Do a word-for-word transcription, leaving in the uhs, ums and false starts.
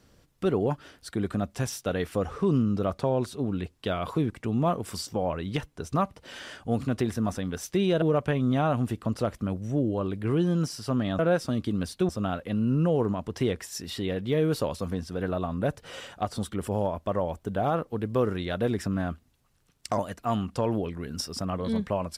då skulle kunna testa dig för hundratals olika sjukdomar och få svar jättesnabbt. Och hon kunde till sig en massa investera våra pengar. Hon fick kontrakt med Walgreens som är en som gick in med stor sån här enorm apotekskedja i U S A som finns över hela landet. Att hon skulle få ha apparater där, och det började liksom med ja, ett antal Walgreens, och sen hade de mm. som plan att